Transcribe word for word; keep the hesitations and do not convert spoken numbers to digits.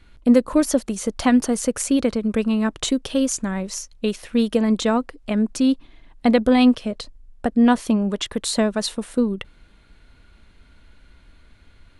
In the course of these attempts, I succeeded in bringing up two case knives, a three-gallon jug, empty, and a blanket, but nothing which could serve us for food.